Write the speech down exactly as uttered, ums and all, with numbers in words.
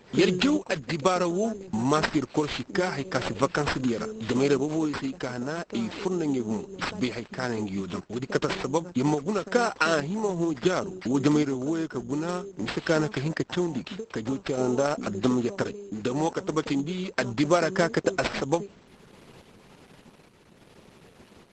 Yerju adibarawu masir korsika hay kasi vacances biera demere bobo isi kana e funna ngegum be hay kana ngiyodam wodi kata sabab yamma guna ka a hima ho jaru wo demere woye ka guna misakana ka hinka tawndiki ka jotanda addam yatare damo ka tabatin bi adibara ka kata asbab